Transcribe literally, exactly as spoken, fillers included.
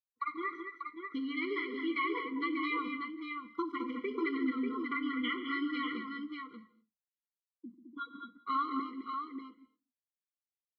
Thì cái đấy là cái đấy là mình nên theo, không phải thể tích mà là mình không phải là đáng đáng theo. Ờ, được, ờ, được.